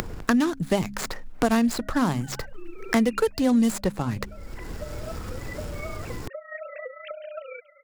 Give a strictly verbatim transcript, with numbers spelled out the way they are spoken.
I'm not vexed, but I'm surprised, and a good deal mystified.